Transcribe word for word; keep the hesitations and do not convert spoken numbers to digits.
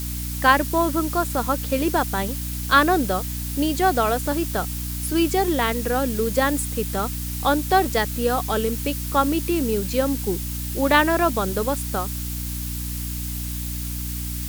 କାର୍ପୋଭ୍‌ଙ୍କ ସହ ଖେଳିବା ପାଇଁ ଆନନ୍ଦ ନିଜ ଦଳ ସହିତ ସ୍ୱିଜରଲାଣ୍ଡର ଲୁଜାନ୍ ସ୍ଥିତ ଅନ୍ତର୍ଜାତୀୟ ଅଲିମ୍ପିକ୍ କମିଟି ମ୍ୟୁଜିୟମକୁ ଉଡ଼ାଣର ବନ୍ଦୋବସ୍ତ